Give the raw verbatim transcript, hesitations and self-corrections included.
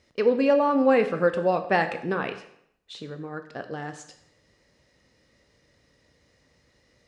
"It will be a long way for her to walk back at night," she remarked at last.